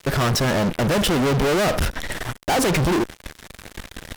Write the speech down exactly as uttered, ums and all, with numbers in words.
the content, and eventually we'll blow up. That's a complete